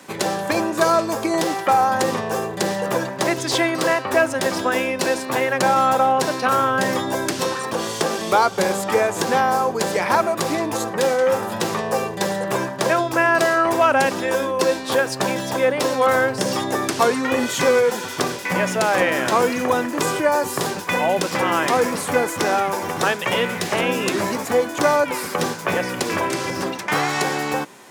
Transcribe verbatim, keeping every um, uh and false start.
Things are looking fine. It's a shame that doesn't explain this pain I got all the time. My best guess now is you have a pinched nerve. No matter what I do, it just keeps getting worse. Are you insured? Yes, I am. Are you under stress? All the time. Are you stressed now? I'm in pain. Do you take drugs? Yes, please.